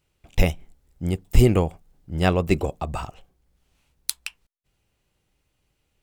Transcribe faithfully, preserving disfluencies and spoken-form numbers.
te nyithindo nyalo dhi go abal.